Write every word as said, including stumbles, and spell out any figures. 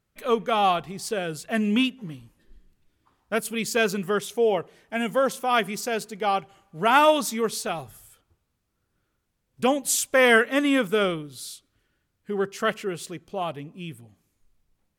O God, he says, and meet me. That's what he says in verse four. And in verse five, he says to God, rouse yourself. Don't spare any of those who were treacherously plotting evil.